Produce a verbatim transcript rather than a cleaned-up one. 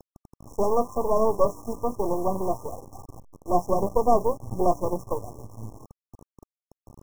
Se han observado dos tipos de lenguas glaciares: glaciares de valle y glaciares totales.